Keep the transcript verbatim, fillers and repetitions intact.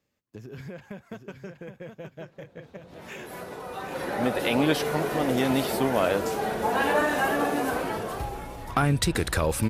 Mit Englisch kommt man hier nicht so weit. Ein Ticket kaufen